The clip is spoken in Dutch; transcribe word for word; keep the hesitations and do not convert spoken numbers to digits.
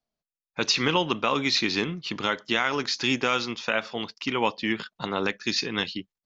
Het gemiddelde Belgisch gezin gebruikt jaarlijks drieduizend vijfhonderd kilowattuur aan elektrische energie.